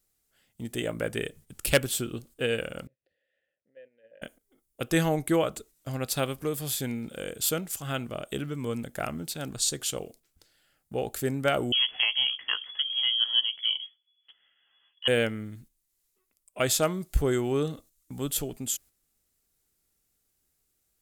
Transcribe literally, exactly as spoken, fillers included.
en idé om, hvad det kan betyde. Øh, men, øh, og det har hun gjort. Hun har taget blod fra sin øh, søn, fra han var elleve måneder gammel, til han var seks år. Hvor kvinden hver uge... Øhm, og i samme periode modtog den